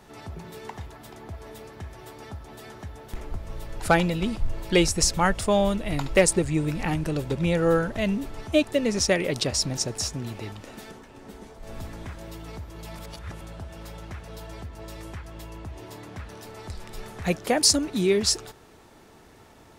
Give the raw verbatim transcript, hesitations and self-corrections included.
Finally, place the smartphone and test the viewing angle of the mirror and make the necessary adjustments as needed. I kept some ears